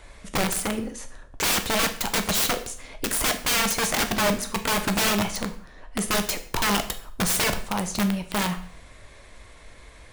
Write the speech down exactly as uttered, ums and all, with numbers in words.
If those sailors tried to look to other ships except those whose evidence would go for very little, as they took part or sympathised in the affair.